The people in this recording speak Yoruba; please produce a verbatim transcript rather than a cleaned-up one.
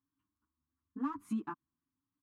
láti